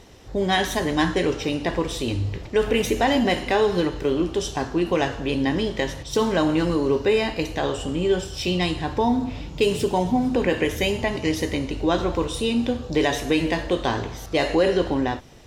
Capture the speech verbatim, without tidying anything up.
un alza de más del ochenta por ciento. Los principales mercados de los productos acuícolas vietnamitas son la Unión Europea, Estados Unidos, China y Japón, que en su conjunto representan el setenta y cuatro por ciento de las ventas totales. De acuerdo con la